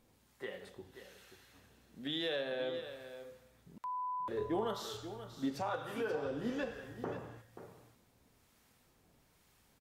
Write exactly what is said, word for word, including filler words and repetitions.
Det er det sgu. Det er det sgu. Vi øh... Vi, øh... Jonas, Jonas, vi tager et lille, lille, lille